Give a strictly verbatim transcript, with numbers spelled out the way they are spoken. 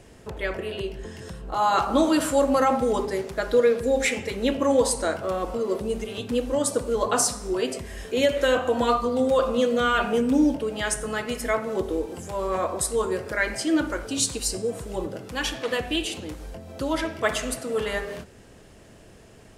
Приобрели новые формы работы, которые, в общем-то, не просто было внедрить, не просто было освоить. Это помогло ни на минуту не остановить работу в условиях карантина практически всего фонда. Наши подопечные тоже почувствовали